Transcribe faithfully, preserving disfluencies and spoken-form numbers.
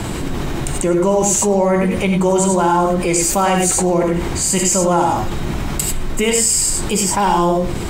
Their goals scored and goals allowed is five scored, six allowed. This is how